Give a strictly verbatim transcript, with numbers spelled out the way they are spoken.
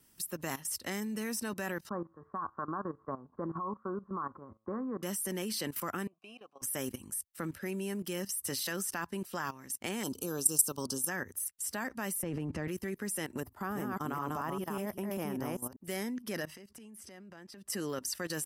It's the best, and there's no better place to shop for Mother's Day than Whole Foods Market. They're your destination for unbeatable savings. From premium gifts to show-stopping flowers and irresistible desserts. Start by saving thirty-three percent with Prime on all body care and candles. Then get a fifteen-stem bunch of tulips for just